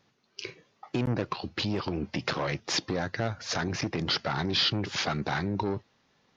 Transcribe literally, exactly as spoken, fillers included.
In der Gruppierung Die Kreuzberger sang sie den spanischen Fandango.